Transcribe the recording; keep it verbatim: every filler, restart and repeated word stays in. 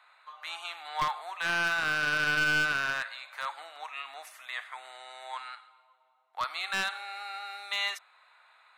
ربهم وأولئك هم المفلحون ومن الناس